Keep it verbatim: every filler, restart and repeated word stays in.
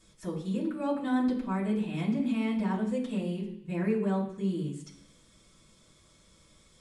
So he and Grognon departed hand in hand out of the cave, very well pleased.